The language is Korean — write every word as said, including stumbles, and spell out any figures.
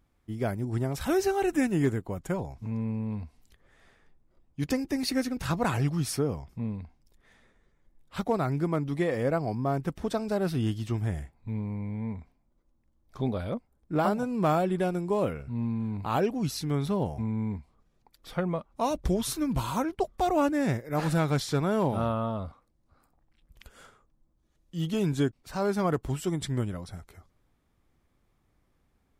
이게 아니고 그냥 사회생활에 대한 얘기가 될 것 같아요. 음. 유땡땡 씨가 지금 답을 알고 있어요. 음. 학원 안 그만두게 애랑 엄마한테 포장 잘해서 얘기 좀 해. 음. 그건가요? 라는 어. 말이라는 걸 음. 알고 있으면서 음. 설마 아 보스는 말을 똑바로 하네 라고 생각하시잖아요. 아. 이게 이제 사회생활의 보수적인 측면이라고 생각해요.